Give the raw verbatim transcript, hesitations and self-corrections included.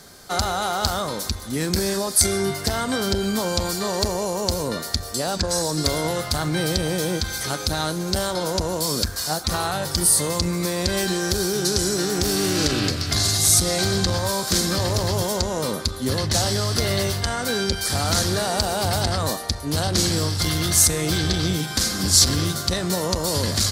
夢をつかむ者野望のため刀を赤く染める戦国の世が世であるから何を犠牲にしても